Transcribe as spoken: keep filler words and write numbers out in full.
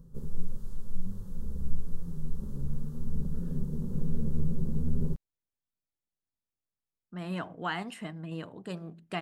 没有，完全没有，跟感